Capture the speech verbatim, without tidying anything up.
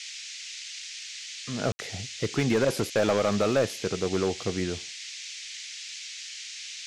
Ok, e quindi adesso stai lavorando all'estero, da quello che ho capito.